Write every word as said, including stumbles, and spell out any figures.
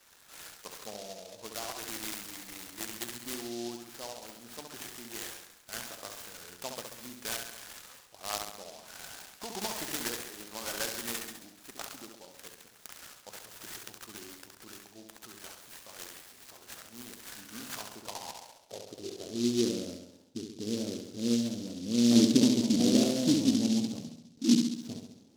Parce qu'on regarde les, les, les, les vidéos, tout ça, il me semble que c'était hier, hein, ça passe, le temps passe vite, hein. Voilà, bon. Comment c'était le, la, la genèse du groupe? C'est parti de quoi en fait? Bon, je pense que c'est pour tous les, pour tous les groupes, tous les artistes par les, par les familles, mm-hmm. Quand c'est dans, dans toutes les familles, euh, le père, le frère, la mère,